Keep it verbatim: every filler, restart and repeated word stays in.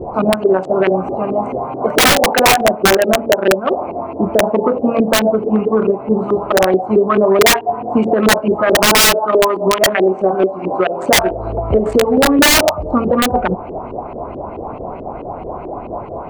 personas y las organizaciones están enfocadas en el problema en terreno y tampoco tienen tantos tiempos y recursos para decir, bueno, voy a sistematizar datos, voy a analizarlos y visualizarlos. El segundo son temas de campo.